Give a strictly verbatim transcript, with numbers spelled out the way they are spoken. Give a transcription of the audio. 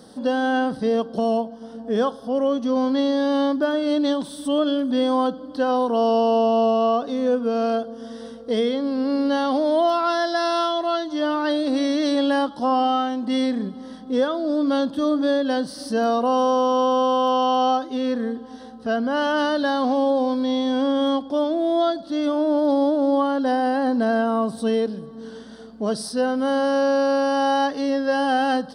دافق يخرج من بين الصلب والترائب إنه على رجعه لقادر يوم تبلى السرائر فما له من قوة ولا ناصر والسماء ذات